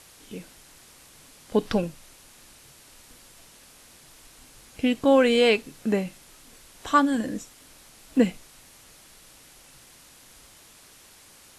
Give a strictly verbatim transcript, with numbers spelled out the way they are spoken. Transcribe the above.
보통 길거리에 네 파는 네